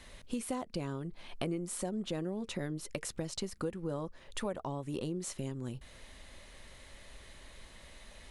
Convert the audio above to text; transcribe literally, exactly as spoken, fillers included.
He sat down and in some general terms expressed his goodwill toward all the Ames family.